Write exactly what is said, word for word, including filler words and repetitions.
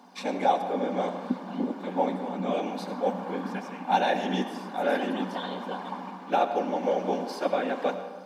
Chien de garde quand même, hein. Comment un homme, on sait pas. À la limite, à la limite. Là, pour le moment, bon, ça va, il n'y a pas de